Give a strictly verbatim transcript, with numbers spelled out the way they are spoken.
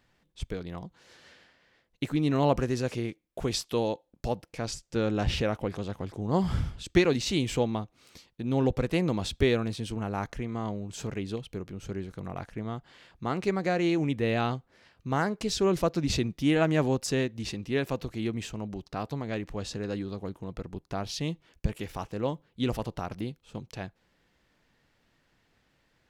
spero di no, e quindi non ho la pretesa che questo podcast lascerà qualcosa a qualcuno, spero di sì, insomma, non lo pretendo ma spero, nel senso una lacrima, un sorriso, spero più un sorriso che una lacrima, ma anche magari un'idea, ma anche solo il fatto di sentire la mia voce, di sentire il fatto che io mi sono buttato, magari può essere d'aiuto a qualcuno per buttarsi, perché fatelo, io l'ho fatto tardi, so, cioè